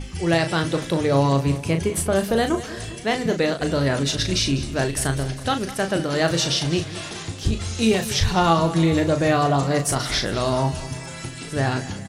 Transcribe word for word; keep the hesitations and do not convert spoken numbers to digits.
אולי הפעם דוקטור ליאור ערבית כן תצטרף אלינו, ונדבר על דריווש השלישי ואלכסנדר מוקדון, וקצת על דריווש השני, כי אי אפשר בלי לדבר על הרצח שלו. זה היה